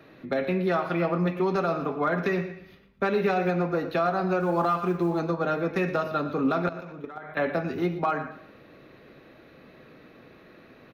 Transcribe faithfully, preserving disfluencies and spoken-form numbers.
Batting की आखिरी over में चौदह रन रिक्वायर्ड थे। पहली चार गेंदों पे चार रन और आखिरी दो गेंदों पर रह गए थे दस रन। तो लग रहा था गुजरात टाइटंस एक बार